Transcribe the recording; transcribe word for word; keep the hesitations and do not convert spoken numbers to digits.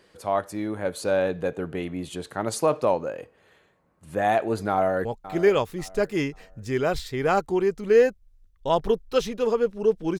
talked to have said that their babies just kind of slept all day. That was not our... মক্কেলের অফিসটাকে জেলার সেরা করে তুলে অপ্রত্যাশিতভাবে পুরো